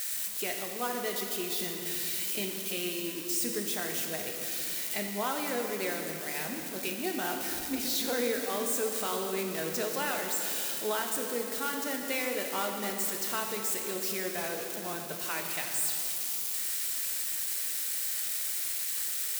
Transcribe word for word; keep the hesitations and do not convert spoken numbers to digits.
get a lot of education in a supercharged way. And while you're over there on the gram, looking him up, make sure you're also following No-Till Flowers. Lots of good content there that augments the topics that you'll hear about on the podcast.